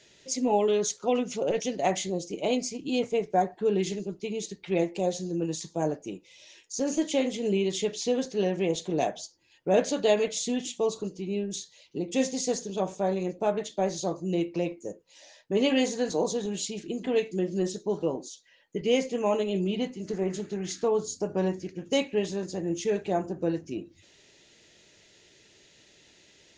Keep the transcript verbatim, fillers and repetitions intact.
Timor is calling for urgent action as the A N C-E F F-backed coalition continues to create chaos in the municipality. Since the change in leadership, service delivery has collapsed. Roads are damaged, sewage spills continues, electricity systems are failing, and public spaces are neglected. Many residents also receive incorrect municipal bills. The D A is demanding immediate intervention to restore stability, protect residents, and ensure accountability.